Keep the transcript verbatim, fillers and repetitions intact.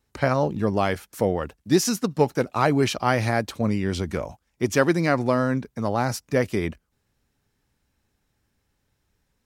Propel Your Life Forward. This is the book that I wish I had twenty years ago. It's everything I've learned in the last decade